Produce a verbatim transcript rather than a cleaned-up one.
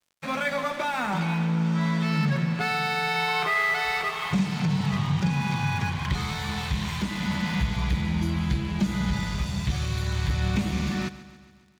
Borrego, compa.